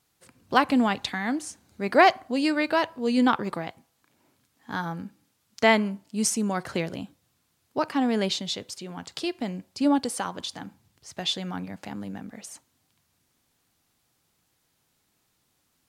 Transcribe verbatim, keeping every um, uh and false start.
black and white terms, regret, will you regret, will you not regret? Um, then you see more clearly. What kind of relationships do you want to keep, and do you want to salvage them, especially among your family members?